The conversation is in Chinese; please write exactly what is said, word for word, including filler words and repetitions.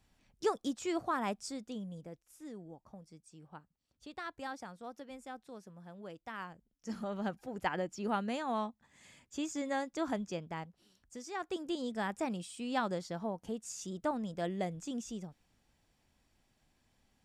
用一句话来制定你的自我控制计划。其实大家不要想说这边是要做什么很伟大、很复杂的计划，没有哦。其实呢就很简单，只是要定定一个啊，在你需要的时候可以启动你的冷静系统。